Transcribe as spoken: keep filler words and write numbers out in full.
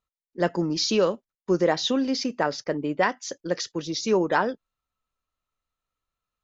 La Comissió podrà sol·licitar als candidats l'exposició oral